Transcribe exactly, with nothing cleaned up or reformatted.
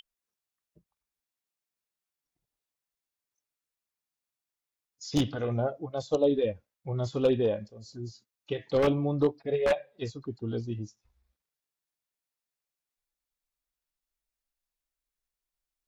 Sí, pero una, una sola idea, una sola idea. Entonces, que todo el mundo crea eso que tú les dijiste.